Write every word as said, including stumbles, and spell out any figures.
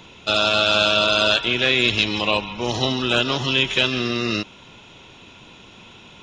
إليهم ربهم لنهلكن